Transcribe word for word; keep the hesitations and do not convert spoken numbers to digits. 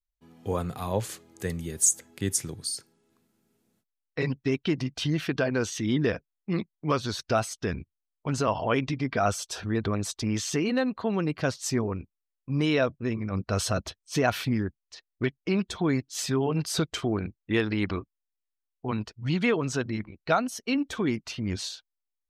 Ohren auf, denn jetzt geht's los. Entdecke die Tiefe deiner Seele. Was ist das denn? Unser heutiger Gast wird uns die Seelenkommunikation näher bringen und das hat sehr viel mit Intuition zu tun, ihr Lieben. Und wie wir unser Leben ganz intuitiv